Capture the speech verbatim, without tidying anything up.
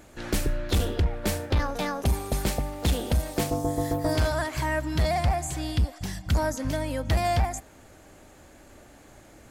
Lord have mercy, 'cause I know you're best.